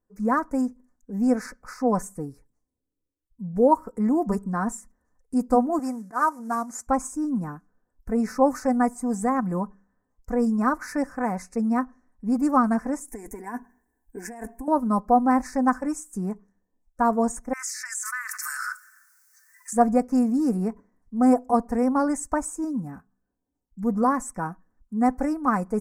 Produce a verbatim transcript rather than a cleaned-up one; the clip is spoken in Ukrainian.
п'ятий, вірш шостий. Бог любить нас, і тому Він дав нам спасіння, прийшовши на цю землю, прийнявши хрещення від Івана Хрестителя, жертовно померши на хресті та воскресши з мертвих. Завдяки вірі ми отримали спасіння. Будь ласка, не приймайте